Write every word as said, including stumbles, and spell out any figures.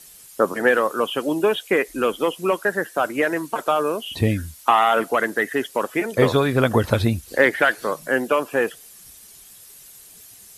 Lo primero. Lo segundo es que los dos bloques estarían empatados sí. al cuarenta y seis por ciento. Eso dice la encuesta, sí. Exacto. Entonces,